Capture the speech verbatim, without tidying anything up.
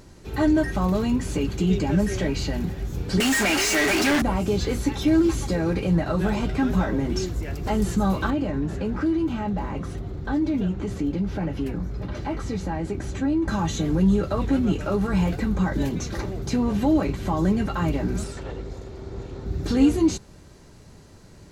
And the following safety demonstration. Please make sure that your baggage is securely stowed in the overhead compartment, and small items, including handbags, underneath the seat in front of you. Exercise extreme caution when you open the overhead compartment to avoid falling of items. Please ensure